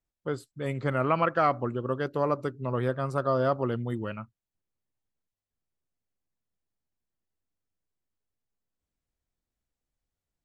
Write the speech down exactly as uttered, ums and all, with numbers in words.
Pues en general la marca Apple, yo creo que toda la tecnología que han sacado de Apple es muy buena.